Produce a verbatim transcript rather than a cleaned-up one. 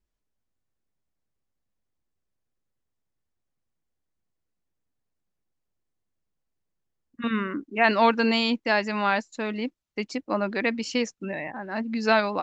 Hmm. Yani orada neye ihtiyacın var söyleyip seçip ona göre bir şey sunuyor yani. Hadi güzel olay.